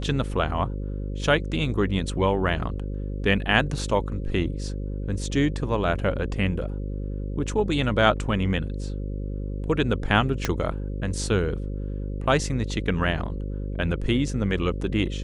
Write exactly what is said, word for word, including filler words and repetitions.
in the flour, shake the ingredients well round, then add the stock and peas, and stew till the latter are tender, which will be in about twenty minutes. Put in the pounded sugar and serve, placing the chicken round and the peas in the middle of the dish.